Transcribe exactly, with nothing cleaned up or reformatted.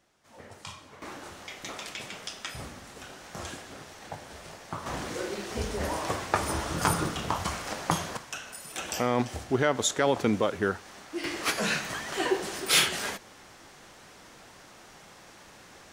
Um, we have a skeleton butt here.